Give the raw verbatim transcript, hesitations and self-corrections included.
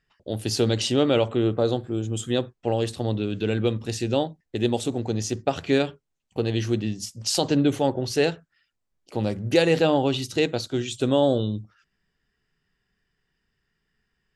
On fait ça au maximum, alors que, par exemple, je me souviens, pour l'enregistrement de, de l'album précédent, il y a des morceaux qu'on connaissait par cœur, qu'on avait joué des centaines de fois en concert, qu'on a galéré à enregistrer parce que, justement, on